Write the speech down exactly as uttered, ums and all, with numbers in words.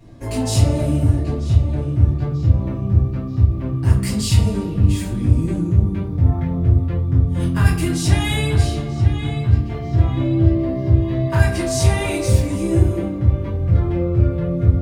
can change. I can change for you. I can change. I can change for you.